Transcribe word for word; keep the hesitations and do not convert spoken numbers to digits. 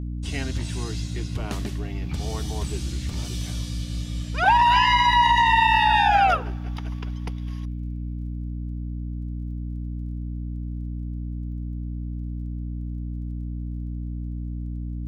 Canopy Tours is bound to bring in more and more visitors from out of town.